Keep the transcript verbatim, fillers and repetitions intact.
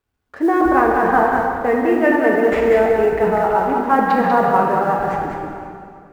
लखनौप्रान्तः चण्डीगढनगरस्य एकः अविभाज्यः भागः अस्ति।